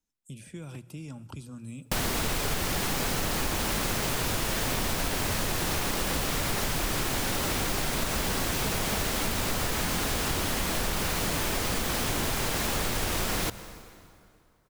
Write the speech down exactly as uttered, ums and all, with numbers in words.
Il fut arrêté et emprisonné.